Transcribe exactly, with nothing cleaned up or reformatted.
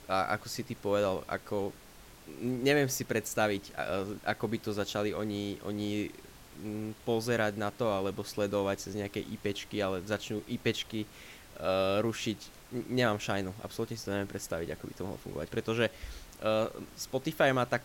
A ako si ty povedal, ako neviem si predstaviť, ako by to začali oni, oni pozerať na to, alebo sledovať cez nejaké IPčky, ale začnú IPčky uh, rušiť. Nemám šajnu, absolútne si to neviem predstaviť, ako by to mohlo fungovať, pretože uh, Spotify má tak